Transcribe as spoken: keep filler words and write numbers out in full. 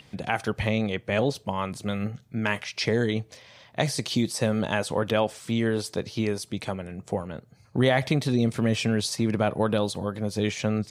After paying a bail bondsman, Max Cherry executes him as Ordell fears that he has become an informant. Reacting to the information received about Ordell's organization,